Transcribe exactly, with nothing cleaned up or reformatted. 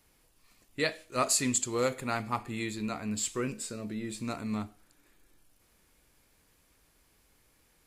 Yeah, that seems to work, and I'm happy using that in the sprints, and I'll be using that in my